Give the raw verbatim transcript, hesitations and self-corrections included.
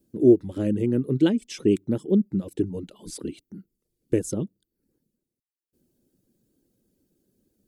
oben reinhängen und leicht schräg nach unten auf den Mund ausrichten. Besser?